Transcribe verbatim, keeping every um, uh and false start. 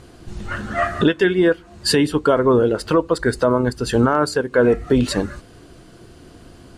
Letelier se hizo cargo de las tropas que estaban estacionadas cerca de Pilsen.